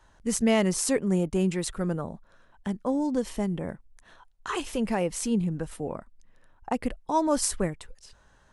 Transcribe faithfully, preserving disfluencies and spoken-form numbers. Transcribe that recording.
This man is certainly a dangerous criminal, an old offender. I think I have seen him before. I could almost swear to it.